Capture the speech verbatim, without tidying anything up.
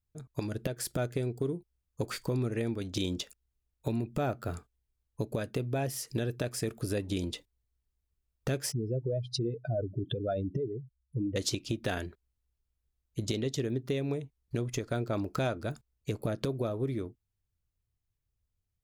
omuri taxi park enkuru okuhika omu rurembo Jinja. Omu paaka okwate basi nari taxi erikuza Jinja. Taxi neeza kuba yahikire aha ruguuto rwa Entebbe omu dakiika itaano. Egyende kilomita emwe n'obucweka nka mukaaga ekwate ogwa buryo